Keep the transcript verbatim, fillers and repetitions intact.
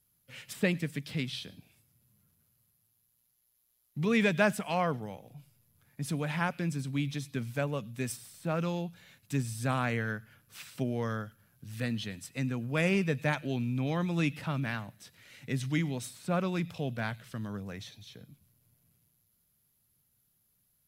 sanctification. I believe that that's our role. And so what happens is we just develop this subtle desire for vengeance. And the way that that will normally come out is we will subtly pull back from a relationship.